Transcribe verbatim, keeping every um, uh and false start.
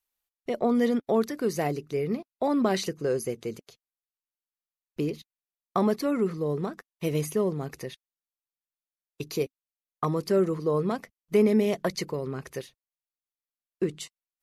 ve onların ortak özelliklerini on başlıkla özetledik. bir. Amatör ruhlu olmak, hevesli olmaktır. iki. Amatör ruhlu olmak, denemeye açık olmaktır. üç.